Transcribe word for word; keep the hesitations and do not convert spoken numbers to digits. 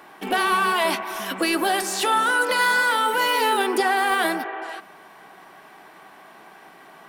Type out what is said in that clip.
We were strong, now we're undone.